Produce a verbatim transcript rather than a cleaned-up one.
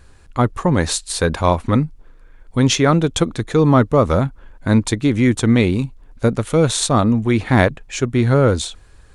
"I promised," said Halfman, "when she undertook to kill my brother and to give you to me, that the first son we had should be hers."